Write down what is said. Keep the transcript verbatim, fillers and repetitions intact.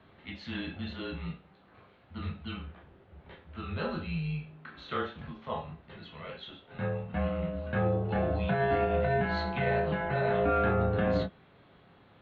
it's a there's a the the the melody starts with the thumb in this one, right? It's just oh, you ladies gather round.